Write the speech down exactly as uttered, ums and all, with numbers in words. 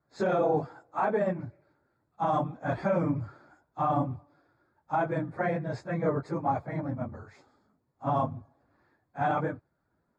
So I've been um, at home, um, I've been praying this thing over to my family members. Um, and I've been